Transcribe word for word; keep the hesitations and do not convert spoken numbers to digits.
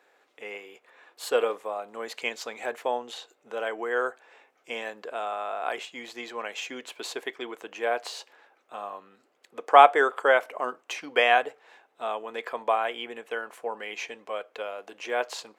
a set of uh, noise-canceling headphones that I wear, and uh, I use these when I shoot, specifically with the jets. Um, the prop aircraft aren't too bad uh, when they come by, even if they're in formation, but uh, the jets in